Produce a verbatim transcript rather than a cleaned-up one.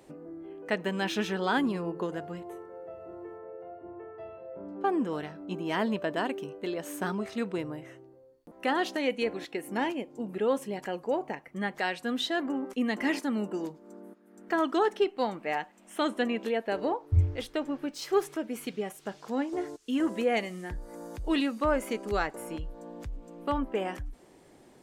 когда наше желание угода быть. Пандора – идеальные подарки для самых любимых. Каждая девушка знает угроз для колготок на каждом шагу и на каждом углу. Колготки Помпея созданы для того, чтобы вы чувствовали себя спокойно и уверенно в любой ситуации. Помпея.